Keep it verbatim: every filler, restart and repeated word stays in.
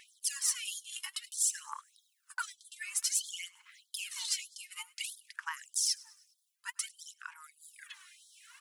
Just say he entered the cell. The colonel raised his hand, gave the detective an indignant glance, but didn't he utter a word.